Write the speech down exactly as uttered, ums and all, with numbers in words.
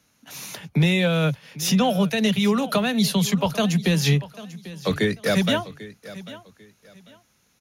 Mais euh, sinon, Roten et Riolo, quand même, ils sont supporters du P S G. Ok. Et après, très bien. Okay. Et après, okay.